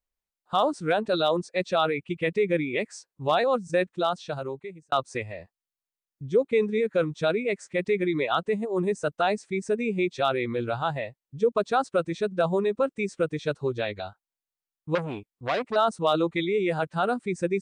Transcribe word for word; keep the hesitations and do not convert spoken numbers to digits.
House rent allowance H R A की category x, Y और Z class शहरों के हिसाब से है। जो केंद्रीय कर्मचारी एक्स कैटेगरी में आते हैं उन्हें सत्ताईस फीसदी एच आर ए मिल रहा है, जो पचास प्रतिशत ड होने पर तीस प्रतिशत हो जाएगा। वहीं वाई क्लास वालों के लिए यह अठारह फीसदी